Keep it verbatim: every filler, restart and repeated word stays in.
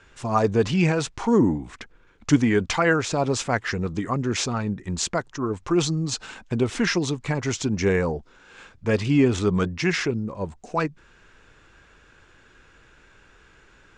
that he has proved, to the entire satisfaction of the undersigned Inspector of Prisons and officials of Canterstone Jail, that he is the magician of quite